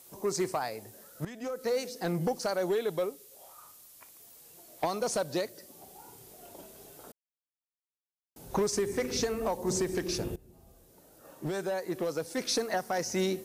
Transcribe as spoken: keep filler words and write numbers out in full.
crucified. Videotapes and books are available on the subject. Crucifixion or crucifixion. Whether it was a fiction, F I C